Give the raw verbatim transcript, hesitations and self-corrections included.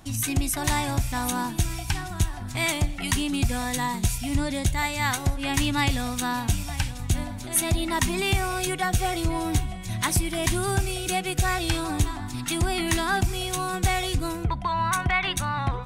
You see me so like your flower. Hey, you give me dollars. You know the tire, oh, yeah, me my lover. Said in a billion, you the very one. As you they do me, baby, carry on. The way you love me, one very gone.